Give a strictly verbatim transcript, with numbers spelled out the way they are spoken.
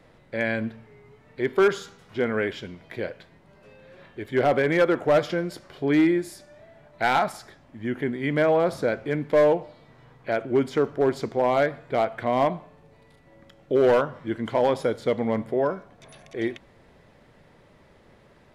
and a first generation kit. If you have any other questions, please ask. You can email us at info at wood surfboard supply dot com, or you can call us at seven one four, eight